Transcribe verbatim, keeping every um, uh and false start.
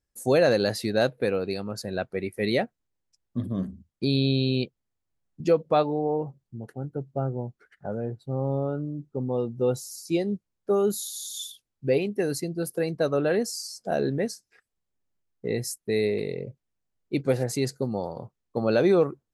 fuera de la ciudad, pero digamos en la periferia. Ujú. Y yo pago, ¿cómo cuánto pago? A ver, son como doscientos veinte, doscientos treinta dólares al mes. Este, y pues así es como, como la vivo.